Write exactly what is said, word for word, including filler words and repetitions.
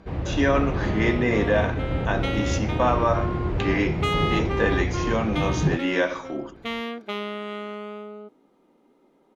La elección Genera anticipaba que esta elección no sería justa.